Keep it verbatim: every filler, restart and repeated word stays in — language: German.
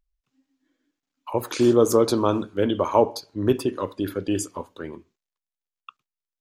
Aufkleber sollte man, wenn überhaupt, mittig auf D V Ds aufbringen.